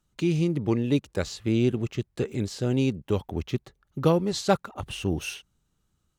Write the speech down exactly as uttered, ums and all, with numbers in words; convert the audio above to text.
کی ہٕنٛدۍ بُنیلکۍ تصویر وُچھِتھ تہٕ اِنسٲنی دۅکھ وُچھِتھ گوٚو مےٚ سخ افسوٗس۔